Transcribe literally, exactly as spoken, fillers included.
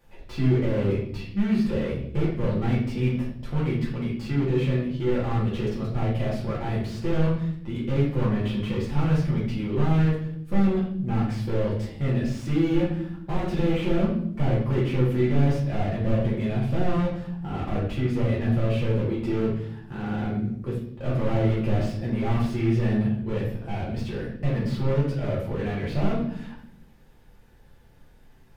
to a Tuesday, April nineteenth, twenty twenty-two edition here on the Chase Thomas Podcast, where I am still the aforementioned Chase Thomas, coming to you live from Knoxville, Tennessee. On today's show, got a great show for you guys, uh, enveloping the N F L, uh, our Tuesday N F L show that we do um, with a variety of guests in the off-season with uh, Mister Evan Swartz of forty-niners Hub.